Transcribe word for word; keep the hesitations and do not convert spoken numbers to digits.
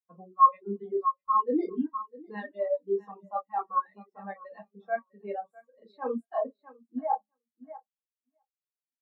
bolagen under just pandemin, när vi som satt hemma liksom verkligen eftersökte deras tjänster.